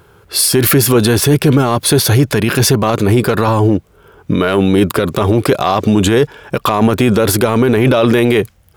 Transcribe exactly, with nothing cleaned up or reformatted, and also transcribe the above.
صرف اس وجہ سے کہ میں آپ سے صحیح طریقے سے بات نہیں کر رہا ہوں۔ میں امید کرتا ہوں کہ آپ مجھے اقامتی درس گاہ میں نہیں ڈال دیں گے۔